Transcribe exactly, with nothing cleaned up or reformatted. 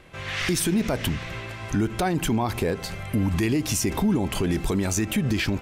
Et ce n'est pas tout. Le time to market, ou délai qui s'écoule entre les premières études d'échantillons,